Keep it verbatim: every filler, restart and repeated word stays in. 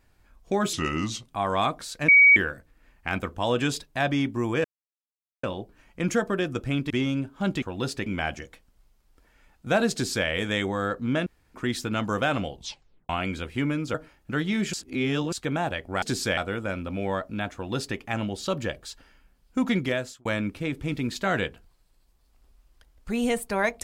Horses, aurochs, and deer. Anthropologist Abby Bruill interpreted the painting being hunting ritualistic magic. That is to say, they were meant to increase the number of animals. Drawings of humans are, and are usually schematic rather than the more naturalistic animal subjects. Who can guess when cave painting started? Prehistoric